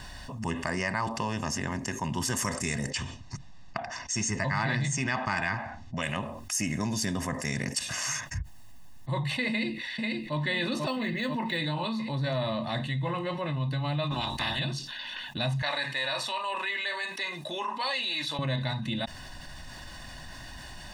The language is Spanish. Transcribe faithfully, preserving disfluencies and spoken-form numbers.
voy para allá en auto y básicamente conduce fuerte y derecho. Si se te acaba okay. la benzina, para, bueno, sigue conduciendo fuerte y derecho. Ok, ok, eso está muy bien porque digamos, o sea, aquí en Colombia por el mismo tema de las montañas, las carreteras son horriblemente en curva y sobre acantiladas.